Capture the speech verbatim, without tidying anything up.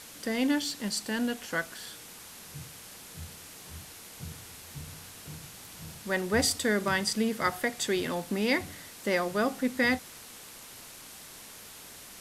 containers en standard trucks. When West turbines leave our factory in Alkmaar, they are well prepared